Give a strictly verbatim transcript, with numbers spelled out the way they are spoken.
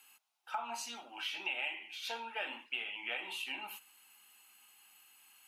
康熙五十年升任典元巡抚。